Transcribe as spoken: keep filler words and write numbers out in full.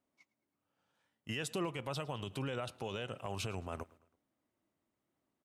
Y esto es lo que pasa cuando tú le das poder a un ser humano.